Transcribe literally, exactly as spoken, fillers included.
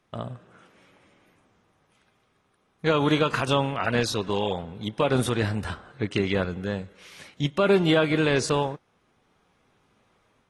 어. 그러니까 우리가 가정 안에서도 입 바른 소리 한다 이렇게 얘기하는데, 입 바른 이야기를 해서